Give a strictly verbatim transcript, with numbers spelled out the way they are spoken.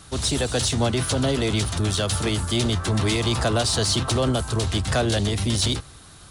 Otsiraka tsy malefanay ilay rivo-doza Freddy nitombo ery ka lasa cyclone tropicale nefa izy